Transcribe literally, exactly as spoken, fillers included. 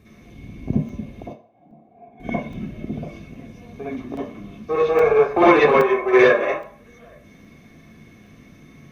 Bardzo dziękujemy.